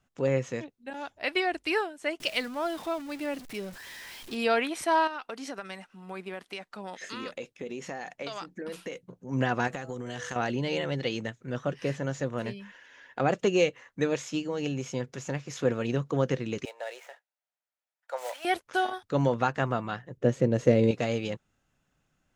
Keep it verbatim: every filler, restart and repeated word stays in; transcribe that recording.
Puede ser. No, es divertido, ¿sabes qué? El modo de juego es muy divertido. Y Orisa, Orisa también es muy divertida, es como... Sí, mm, es que Orisa es toma. simplemente una vaca con una jabalina y una metralleta. Mejor que eso no se pone. Sí. Aparte que de por sí como que el diseño del personaje es súper bonito, es como terrible tierno Orisa. Como, ¿Cierto? como vaca mamá. Entonces no sé, a mí me cae bien.